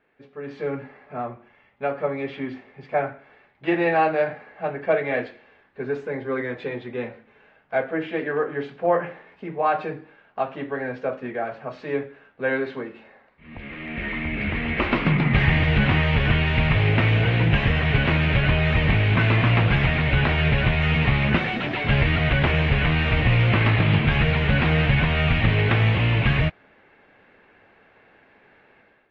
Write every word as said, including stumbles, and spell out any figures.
Pretty soon um, in upcoming issues is kind of get in on the on the cutting edge, because this thing's really going to change the game. I appreciate your your support. Keep watching. I'll keep bringing this stuff to you guys. I'll see you later this week.